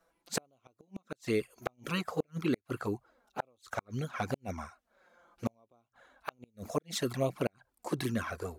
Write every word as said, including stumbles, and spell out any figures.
जानो हागौ माखासे बांद्राय खौरां बिलाइफोरखौ आर'ज खालामनो हागोन नामा? नङाबा आंनि नखरनि सोद्रोमाफोरा खुद्रिनो हागौ।